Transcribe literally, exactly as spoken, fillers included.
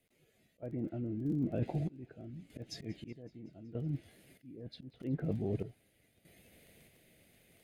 Bei den anonymen Alkoholikern erzählt jeder den anderen, wie er zum Trinker wurde.